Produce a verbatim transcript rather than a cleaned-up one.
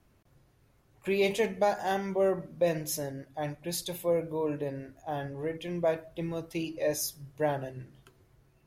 Created by Amber Benson and Christopher Golden and written by Timothy S. Brannan.